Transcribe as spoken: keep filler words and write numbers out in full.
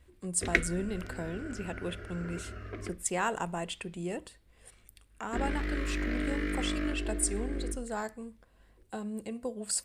und zwei Söhnen in Köln. Sie hat ursprünglich Sozialarbeit studiert, aber nach dem Studium verschiedene Stationen sozusagen ähm, in Berufs